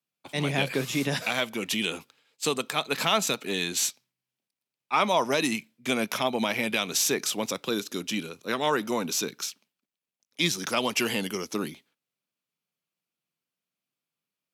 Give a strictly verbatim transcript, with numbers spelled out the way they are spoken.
And you have God. Gogeta. I have Gogeta. So the the concept is, I'm already gonna combo my hand down to six once I play this Gogeta. Like I'm already going to six easily because I want your hand to go to three.